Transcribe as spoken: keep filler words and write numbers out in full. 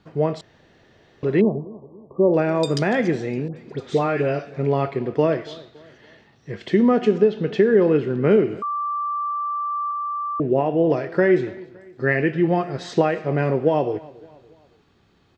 once it in to allow the magazine to slide up and lock into place. If too much of this material is removed, it will wobble like crazy. Granted, you want a slight amount of wobble.